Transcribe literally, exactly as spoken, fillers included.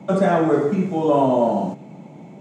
Time where people um